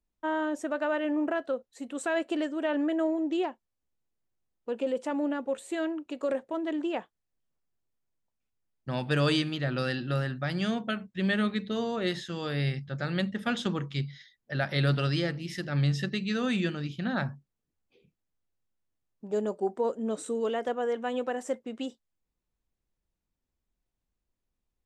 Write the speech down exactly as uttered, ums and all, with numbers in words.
se va a acabar en un rato, si tú sabes que le dura al menos un día, porque le echamos una porción que corresponde al día. No, pero oye, mira, lo del, lo del baño, pa- primero que todo, eso es totalmente falso porque el, el otro día a ti se, también se te quedó y yo no dije nada. Yo no ocupo, no subo la tapa del baño para hacer pipí.